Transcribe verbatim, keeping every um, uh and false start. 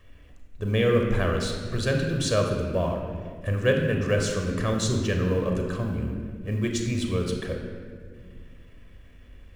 The mayor of Paris presented himself at the bar and read an address from the Council General of the Commune, in which these words occur: